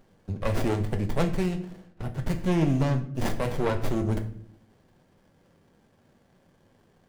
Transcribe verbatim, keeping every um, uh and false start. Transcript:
in S E O twenty twenty. I particularly love the special actually with